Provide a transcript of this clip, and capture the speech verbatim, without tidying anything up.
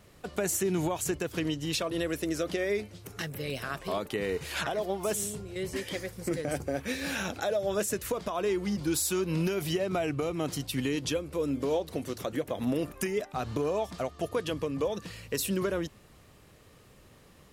Passer nous voir cet après-midi. Charline, everything is okay? I'm very happy. Ok. Alors on va. Music, everything's good. Alors on va cette fois parler, oui, de ce neuvième album intitulé Jump on Board, qu'on peut traduire par monter à bord. Alors pourquoi Jump on Board? Est-ce une nouvelle invitation?